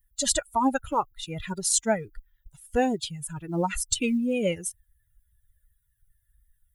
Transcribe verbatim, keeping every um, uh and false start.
Just at five o'clock she had had a stroke, the third she has had in the last two years.